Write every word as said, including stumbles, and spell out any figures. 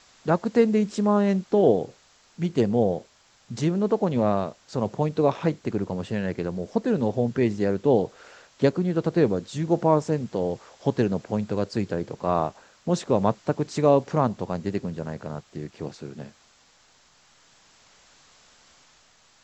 楽天でいちまん円と見ても、自分のとこにはそのポイントが入ってくるかもしれないけども、ホテルのホームページでやると、逆に言うと例えばじゅうごパーセントホテルのポイントがついたりとか、もしくは全く違うプランとかに出てくるんじゃないかなっていう気はするね。